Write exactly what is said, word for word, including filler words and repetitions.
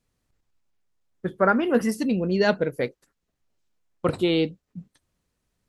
Pues para mí no existe ninguna idea perfecta, porque